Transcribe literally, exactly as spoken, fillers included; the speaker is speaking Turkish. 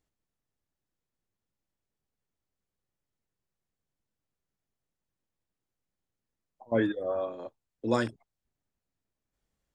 Hayda. Ulan